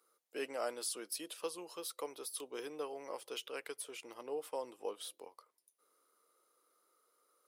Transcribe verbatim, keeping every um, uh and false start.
Wegen eines Suizidversuches kommt es zu Behinderungen auf der Strecke zwischen Hannover und Wolfsburg.